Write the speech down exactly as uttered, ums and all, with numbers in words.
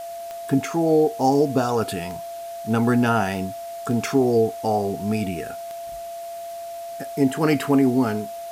Control all balloting. Number nine, control all media. In twenty twenty-one,